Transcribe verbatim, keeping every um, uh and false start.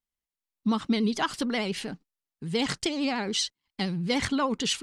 mag men niet achterblijven. Weg theehuis en weg lotusvloer.